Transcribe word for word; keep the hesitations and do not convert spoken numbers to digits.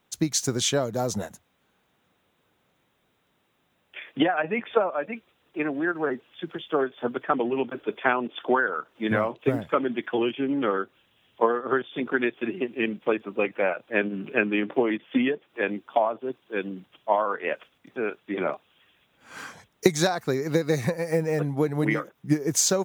Speaks to the show, doesn't it? Yeah, I think so. I think in a weird way, superstores have become a little bit the town square. You know, right, things right. come into collision or, or or synchronicity in, in places like that, and and the employees see it and cause it and are it. You know. Exactly, and and when when you, it's so